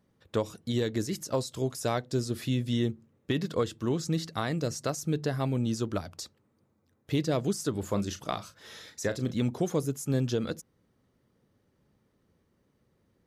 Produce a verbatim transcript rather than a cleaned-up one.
Doch ihr Gesichtsausdruck sagte so viel wie: Bildet euch bloß nicht ein, dass das mit der Harmonie so bleibt. Peter wusste, wovon sie sprach. Sie hatte mit ihrem Co-Vorsitzenden Cem Özdemir